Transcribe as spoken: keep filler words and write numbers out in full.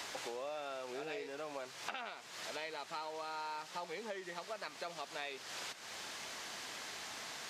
của Nguyễn Hy nữa đúng không anh? Ở đây là phao phao Nguyễn Hy thì không có nằm trong hộp này.